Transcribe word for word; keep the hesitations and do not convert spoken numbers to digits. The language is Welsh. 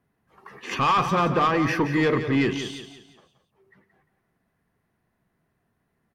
Llaeth a dau siwgr, plis.